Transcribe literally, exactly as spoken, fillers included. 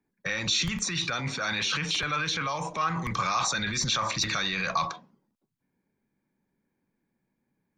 Er entschied sich dann für eine schriftstellerische Laufbahn und brach seine wissenschaftliche Karriere ab.